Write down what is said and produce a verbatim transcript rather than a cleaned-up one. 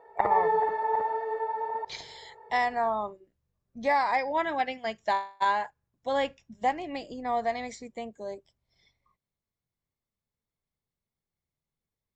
Um, and um, yeah, I want a wedding like that. But like then it may, you know, then it makes me think like